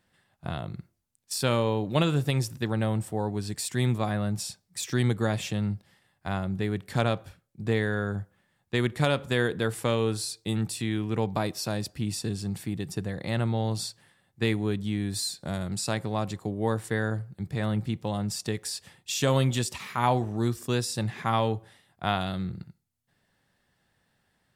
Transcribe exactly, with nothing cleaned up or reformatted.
Um, so one of the things that they were known for was extreme violence, extreme aggression. Um, they would cut up their they would cut up their their foes into little bite-sized pieces and feed it to their animals. They would use um, psychological warfare, impaling people on sticks, showing just how ruthless and how um,